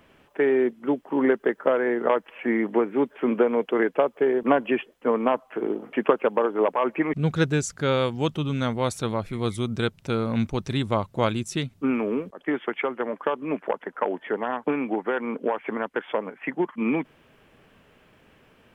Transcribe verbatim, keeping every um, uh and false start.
Toate lucrurile pe care ați văzut sunt de notorietate. N-a gestionat situația barajului de la Altinul. Nu credeți că votul dumneavoastră va fi văzut drept împotriva coaliției? Nu. Partidul Social-Democrat nu poate cauționa în guvern o asemenea persoană. Sigur, nu